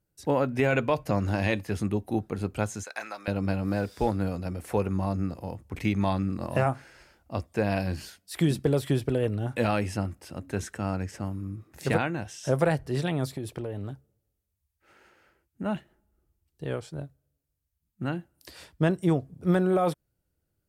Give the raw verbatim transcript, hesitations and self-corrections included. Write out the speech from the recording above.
Og de her debattene hele tiden som dukker opp, eller så presses enda mer og mer og mer på nå, og det med formann og politimann, og ja. At det... Skuespiller, skuespillerinne. Ja, ikke sant. At det skal liksom fjernes. Ja, for, for det heter ikke lenger skuespillerinne. Nei. Det gjør ikke det. Nei. Men jo, men la oss